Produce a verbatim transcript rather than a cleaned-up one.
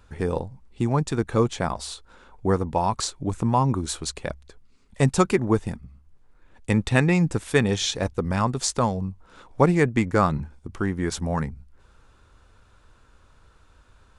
hill, he went to the coach house, where the box with the mongoose was kept, and took it with him, intending to finish at the mound of stone what he had begun the previous morning.